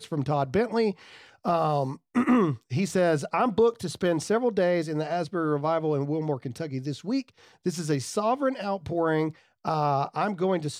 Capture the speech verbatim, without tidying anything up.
from Todd Bentley. Um, he says, I'm booked to spend several days in the Asbury Revival in Wilmore, Kentucky this week. This is a sovereign outpouring. Uh, I'm going to